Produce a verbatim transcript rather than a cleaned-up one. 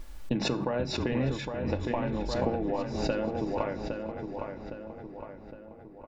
In surprise finish, the final score was seven to five.